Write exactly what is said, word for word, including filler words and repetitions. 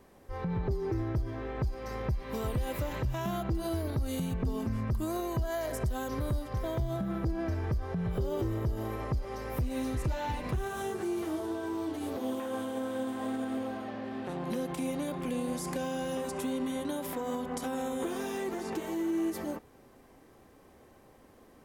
Whatever happened, we both grew as time moved on. Oh, feels like I'm the only one looking at blue skies, dreaming of old times.